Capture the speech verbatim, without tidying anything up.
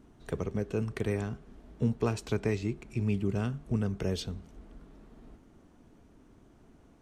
que permeten crear un pla estratègic i millorar una empresa.